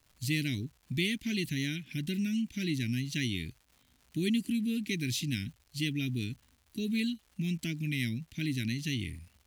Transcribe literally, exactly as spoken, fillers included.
जेराव बे फालिथाया हादोरनां फालिजानाय जायो। बयनिख्रुइबो गेदेरसिना जेब्लाबो क'विल मन्टागनेआव फालिजानाय जायो।